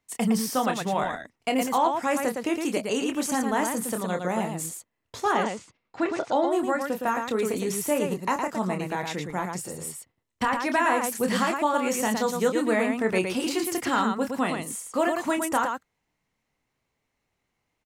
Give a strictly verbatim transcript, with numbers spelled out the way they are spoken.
and, and so much more. And it's all priced at fifty to eighty percent less than similar brands. Plus, Quince only works with factories that use safe and ethical manufacturing practices. Pack your bags with high-quality essentials you'll be wearing for vacations to come with Quince. Go to quince dot com.